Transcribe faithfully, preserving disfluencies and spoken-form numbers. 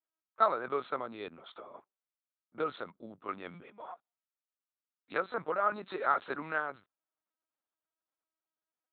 Ale nebyl jsem ani jedno z toho. Byl jsem úplně mimo. Jel jsem po dálnici A sedmnáct